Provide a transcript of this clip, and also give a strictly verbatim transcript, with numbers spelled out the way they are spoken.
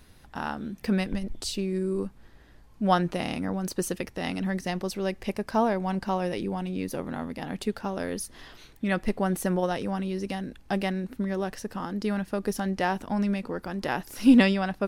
um, commitment to one thing or one specific thing. And her examples were like, pick a color, one color that you want to use over and over again, or two colors, you know, pick one symbol that you want to use again, again from your lexicon. Do you want to focus on death? Only make work on death. You know, you want to